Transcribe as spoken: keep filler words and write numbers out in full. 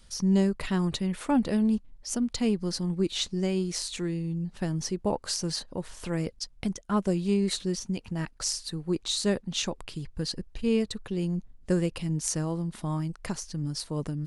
There's no counter in front, only some tables on which lay strewn fancy boxes of thread and other useless knickknacks to which certain shopkeepers appear to cling, though they can seldom find customers for them.